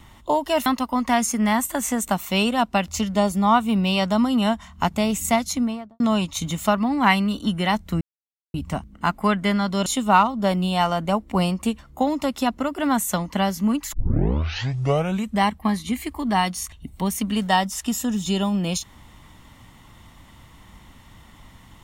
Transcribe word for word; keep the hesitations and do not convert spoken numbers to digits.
O evento acontece nesta sexta-feira a partir das nove e meia da manhã até as sete e meia da noite, de forma online e gratuita. A coordenadora do festival, Daniela Del Puente, conta que a programação traz muitos ajudar a lidar com as dificuldades e possibilidades que surgiram neste